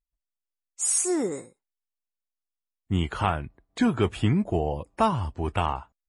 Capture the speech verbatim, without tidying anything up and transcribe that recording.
四。你看这个苹果大不大？